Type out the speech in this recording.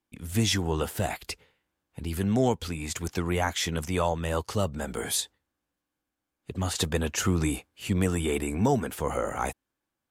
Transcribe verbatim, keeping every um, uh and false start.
visual effect, and even more pleased with the reaction of the all-male club members. It must have been a truly humiliating moment for her, I